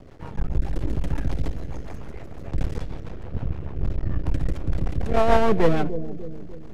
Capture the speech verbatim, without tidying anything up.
Oh, damn.